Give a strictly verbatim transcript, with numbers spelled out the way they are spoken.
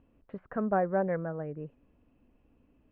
Just come by runner, my lady.